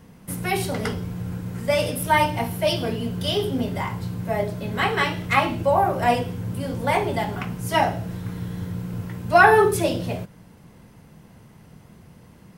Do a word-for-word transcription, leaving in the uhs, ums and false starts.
Especially, they, it's like a favor, you gave me that. But in my mind, I borrow, I, you lend me that money. So, borrow taken.